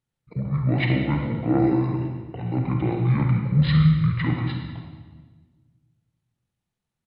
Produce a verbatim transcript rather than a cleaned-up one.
Hori bazaurreko aldaketa handiak ikusi ditzakezu.